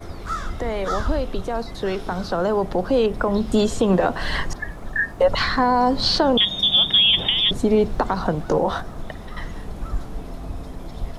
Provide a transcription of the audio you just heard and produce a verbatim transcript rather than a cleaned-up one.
对，我会比较属于防守类，我不会攻击性的。他胜几率大很多。